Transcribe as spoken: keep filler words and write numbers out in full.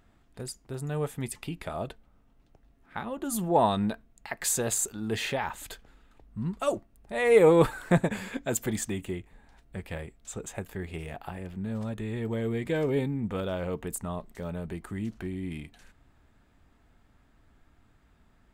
There's, there's nowhere for me to keycard. How does one access Le Shaft? Hmm? Oh! Hey-oh! That's pretty sneaky. Okay, so let's head through here. I have no idea where we're going, but I hope it's not gonna be creepy.